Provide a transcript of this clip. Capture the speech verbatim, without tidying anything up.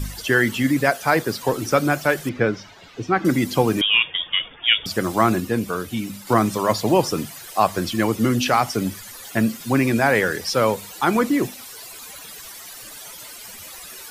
Is Jerry Jeudy that type? Is Courtland Sutton that type? Because it's not going to be a totally new he's going to run in Denver. He runs the Russell Wilson offense, you know, with moonshots and, and winning in that area. So I'm with you.